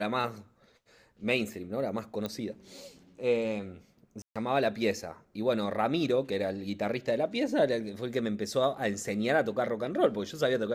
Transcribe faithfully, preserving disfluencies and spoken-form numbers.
la más mainstream, ¿no? La más conocida. Eh, se llamaba La Pieza. Y bueno, Ramiro, que era el guitarrista de La Pieza, fue el que me empezó a enseñar a tocar rock and roll, porque yo sabía tocar